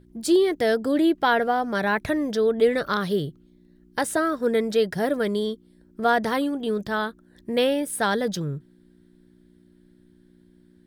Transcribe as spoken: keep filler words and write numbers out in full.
जीअं त गुड़ी पाड़वा मराठनि जो ॾिणु आहे, असां हुननि जे घरि वञी वाधायूं ॾियूं था नएं साल जूं।